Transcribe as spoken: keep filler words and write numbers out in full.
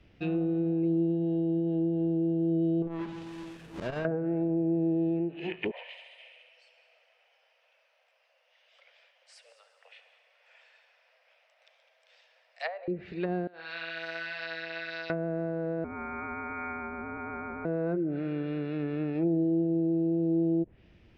آمين. بسم الله الرحمن الرحيم. ألف لام